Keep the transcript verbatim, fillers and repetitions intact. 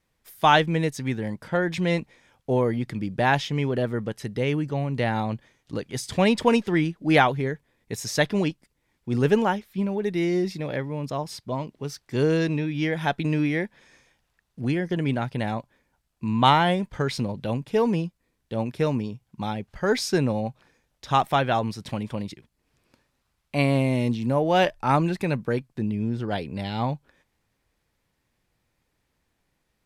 five minutes of either encouragement or you can be bashing me, whatever. But today we going down. Look, it's twenty twenty-three. We out here. It's the second week. We live in life. You know what it is. You know, everyone's all spunk. What's good? New Year. Happy New Year. We are going to be knocking out my personal, don't kill me, don't kill me, my personal top five albums of twenty twenty-two. And you know what? I'm just going to break the news right now.